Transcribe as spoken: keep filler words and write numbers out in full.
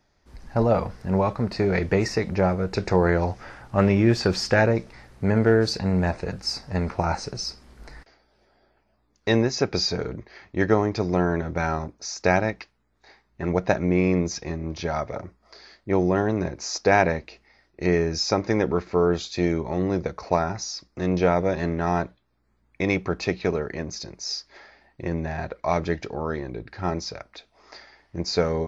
Hello, and welcome to a basic Java tutorial on the use of static members and methods in classes. In this episode, you're going to learn about static and what that means in Java. You'll learn that static is something that refers to only the class in Java and not any particular instance in that object-oriented concept. And so